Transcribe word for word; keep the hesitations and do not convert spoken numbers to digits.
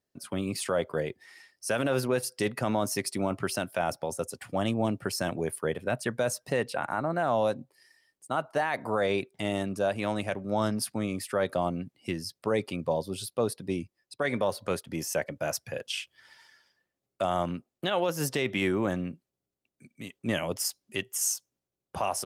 swinging strike rate. Seven of his whiffs did come on sixty-one percent fastballs. That's a twenty-one percent whiff rate. If that's your best pitch, I, I don't know. It, it's not that great. And uh, he only had one swinging strike on his breaking balls, which is supposed to be, his breaking ball is supposed to be his second best pitch. Um, no, it was his debut, and you know, it's it's possible